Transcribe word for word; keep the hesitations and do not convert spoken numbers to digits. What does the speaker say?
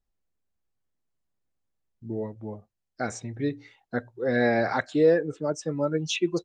Boa, boa. Ah, sempre. É, é, aqui é, no final de semana a gente